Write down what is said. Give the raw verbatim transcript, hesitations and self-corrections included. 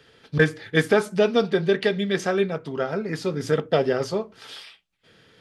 ¿Me es- estás dando a entender que a mí me sale natural eso de ser payaso?